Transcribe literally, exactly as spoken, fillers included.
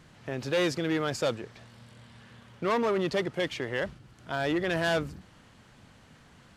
and today is going to be my subject. Normally when you take a picture here, uh, you're going to have